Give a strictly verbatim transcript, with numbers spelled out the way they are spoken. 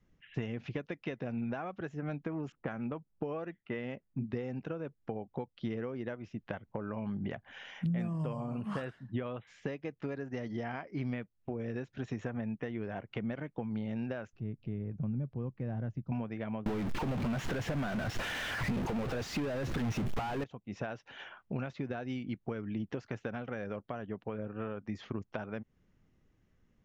Sí, fíjate que te andaba precisamente buscando porque dentro de poco quiero ir a visitar Colombia. No. Entonces, yo sé que tú eres de allá y me puedes precisamente ayudar. ¿Qué me recomiendas? ¿Qué, qué- dónde me puedo quedar? Así como, digamos, voy como por unas tres semanas, como tres ciudades principales o quizás una ciudad y, y pueblitos que estén alrededor para yo poder disfrutar de